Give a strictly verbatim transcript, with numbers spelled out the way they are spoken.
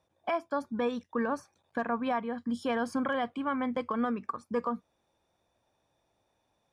Estos vehículos ferroviarios ligeros son relativamente económicos de construcción.